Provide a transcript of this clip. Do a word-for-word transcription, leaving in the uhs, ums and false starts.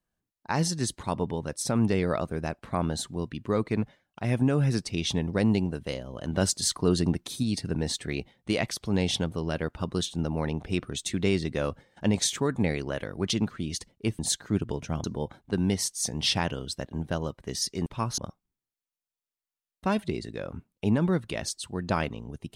As it is probable that some day or other that promise will be broken, I have no hesitation in rending the veil and thus disclosing the key to the mystery, the explanation of the letter published in the morning papers two days ago, an extraordinary letter which increased, if inscrutable, the mists and shadows that envelop this impossible. Five days ago, a number of guests were dining with the